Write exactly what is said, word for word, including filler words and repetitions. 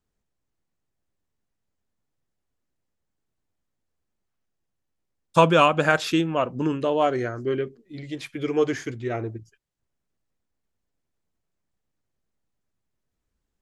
Tabii abi, her şeyim var. Bunun da var yani. Böyle ilginç bir duruma düşürdü yani bizi.